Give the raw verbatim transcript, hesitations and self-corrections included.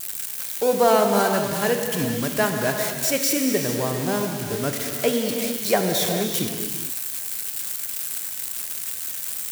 ओबामाना भारत की मतंगा चेक्सिंदना वा ngaangidmak ai yamna sominchi